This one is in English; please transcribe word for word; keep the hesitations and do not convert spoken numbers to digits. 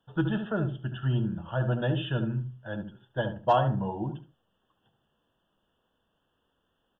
The difference between hibernation and standby mode.